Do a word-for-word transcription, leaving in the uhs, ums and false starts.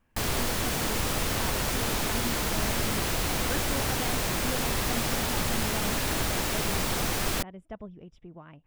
That is W H B Y.